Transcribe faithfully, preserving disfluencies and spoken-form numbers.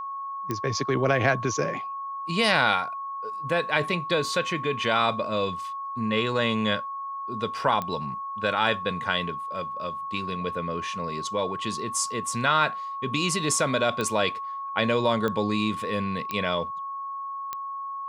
is basically what I had to say. Yeah, that I think does such a good job of nailing the problem that I've been kind of, of of dealing with emotionally as well, which is it's it's not, it'd be easy to sum it up as like, I no longer believe in, you know,